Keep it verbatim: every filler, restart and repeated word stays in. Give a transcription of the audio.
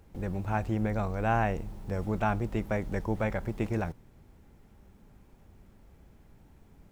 เดี๋ยวมึงพาทีมไปก่อนก็ได้เดี๋ยวกูตามพี่ติ๊กไปเดี๋ยวกูไปกับพี่ติ๊กทีหลัง